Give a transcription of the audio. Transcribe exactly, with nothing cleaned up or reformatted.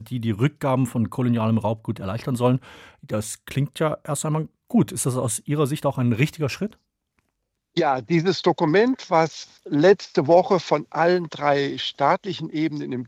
die die Rückgaben von kolonialem Raubgut erleichtern sollen. Das klingt ja erst einmal gut. Ist das aus Ihrer Sicht auch ein richtiger Schritt? Ja, dieses Dokument, was letzte Woche von allen drei staatlichen Ebenen im